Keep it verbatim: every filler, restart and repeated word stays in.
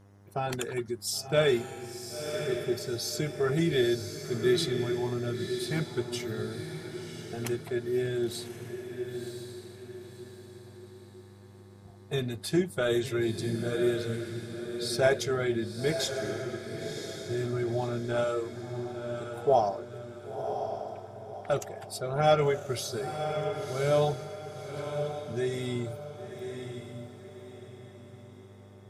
find the exit state. If it's a superheated condition, we want to know the temperature, and if it is in the two-phase region, that is a saturated mixture, then we want to know the quality. Okay, so how do we proceed? Well, the